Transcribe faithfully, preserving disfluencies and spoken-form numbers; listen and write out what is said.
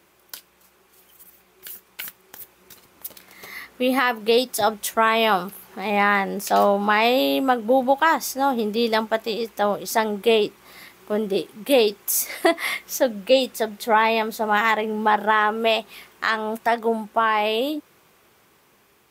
We have Gates of Triumph. Ayan. So, may magbubukas, no? Hindi lang pati ito, isang gate, kundi gates. So, Gates of Triumph. So, maaaring marami ang tagumpay